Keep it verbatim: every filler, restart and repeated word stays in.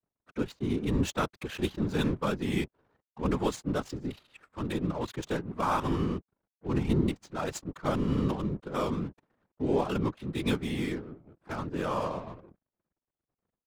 durch die Innenstadt geschlichen sind, weil sie im Grunde wussten, dass sie sich von den ausgestellten Waren ohnehin nichts leisten können und ähm, wo alle möglichen Dinge wie Fernseher,